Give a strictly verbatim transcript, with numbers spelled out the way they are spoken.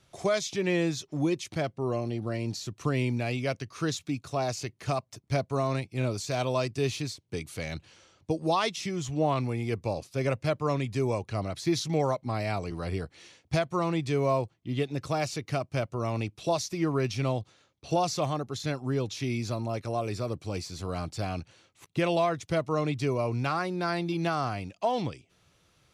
Question is, which pepperoni reigns supreme? Now, you got the crispy classic cupped pepperoni, you know, the satellite dishes. Big fan. But why choose one when you get both? They got a pepperoni duo coming up. See, this is more up my alley right here. Pepperoni duo, you're getting the classic cup pepperoni, plus the original, plus one hundred percent real cheese, unlike a lot of these other places around town. Get a large pepperoni duo, nine ninety-nine only